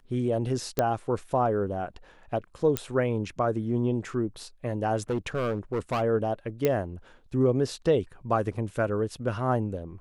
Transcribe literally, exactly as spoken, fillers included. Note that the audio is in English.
He and his staff were fired at, at close range by the Union troops, and as they turned were fired at again, through a mistake by the Confederates behind them.